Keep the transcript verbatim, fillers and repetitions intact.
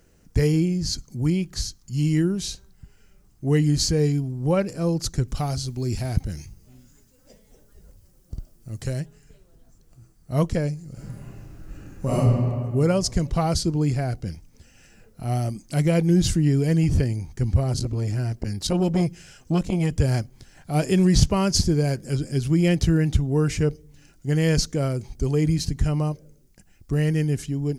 days, weeks, years, where you say, what else could possibly happen? Okay? Okay. Well, what else can possibly happen? Um, I got news for you. Anything can possibly happen. So we'll be looking at that. Uh, in response to that, as, as we enter into worship, I'm going to ask uh, the ladies to come up. Brandon, if you would,